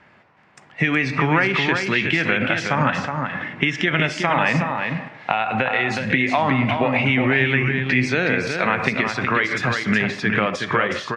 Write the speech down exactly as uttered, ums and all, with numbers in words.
who is graciously given a sign. He's given a sign uh, that is beyond what he really deserves. And I think it's a great testimony to God's grace.